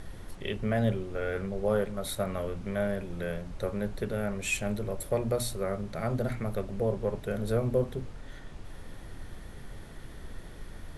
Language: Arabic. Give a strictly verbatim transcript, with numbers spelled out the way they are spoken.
إدمان الموبايل مثلا أو إدمان الإنترنت ده مش عند الأطفال بس، ده عند عندنا إحنا ككبار برضه، يعني زمان برضه.